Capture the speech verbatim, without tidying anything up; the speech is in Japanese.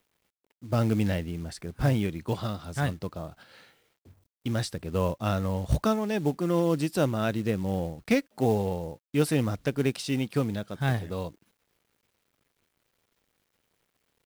番組内で言いましたけど、パンよりご飯派さんとかはいましたけど、あの他のね僕の実は周りでも結構要するに全く歴史に興味なかったけど、